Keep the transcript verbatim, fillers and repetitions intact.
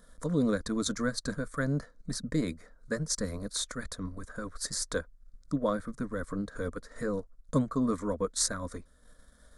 The following letter was addressed to her friend Miss Bigg, then staying at Streatham with her sister, the wife of the Reverend Herbert Hill, uncle of Robert Southey.